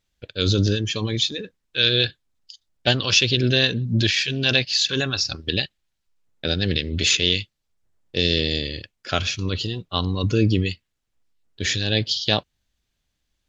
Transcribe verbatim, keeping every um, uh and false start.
Özür dilemiş olmak için değil. Ee, ben o şekilde düşünerek söylemesem bile ya da ne bileyim bir şeyi ee, karşımdakinin anladığı gibi düşünerek